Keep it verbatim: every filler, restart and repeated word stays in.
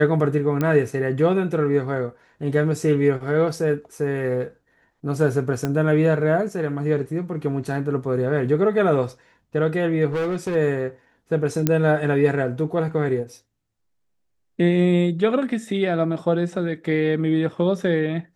a compartir con nadie, sería yo dentro del videojuego. En cambio, si el videojuego se, se, no sé, se presenta en la vida real, sería más divertido porque mucha gente lo podría ver. Yo creo que las dos. Creo que el videojuego se, se presenta en la, en la vida real. ¿Tú cuál escogerías? Eh, yo creo que sí, a lo mejor eso de que mi videojuego se,